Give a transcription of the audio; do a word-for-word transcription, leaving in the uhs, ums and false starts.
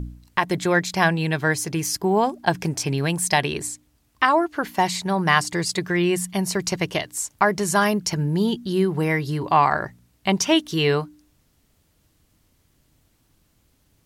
at the Georgetown University School of Continuing Studies. Our professional master's degrees and certificates are designed to meet you where you are and take you